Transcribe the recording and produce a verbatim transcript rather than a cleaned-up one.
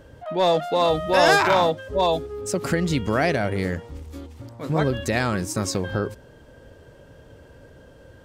Whoa, whoa, whoa, ah! whoa, whoa. It's so cringy bright out here. I'm gonna look down, it's not so hurt.